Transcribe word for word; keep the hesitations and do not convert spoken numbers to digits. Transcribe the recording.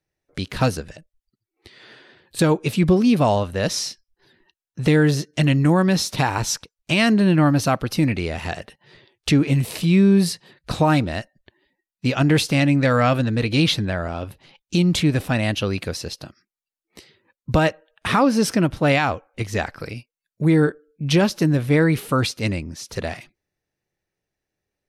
because of it. So if you believe all of this, there's an enormous task and an enormous opportunity ahead to infuse climate, the understanding thereof and the mitigation thereof, into the financial ecosystem. But how is this going to play out exactly? We're just in the very first innings today.